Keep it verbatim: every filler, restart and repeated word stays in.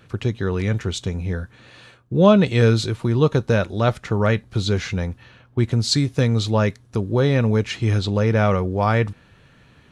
particularly interesting here. One is, if we look at that left to right positioning, we can see things like the way in which he has laid out a wide